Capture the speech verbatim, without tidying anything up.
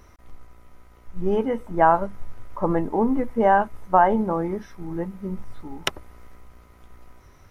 Jedes Jahr kommen ungefähr zwei neue Schulen hinzu.